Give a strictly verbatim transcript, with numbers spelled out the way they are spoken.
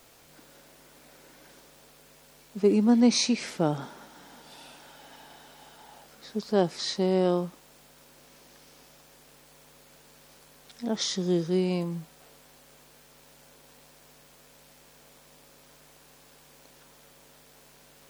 ועם הנשיפה, פשוט לאפשר לשרירים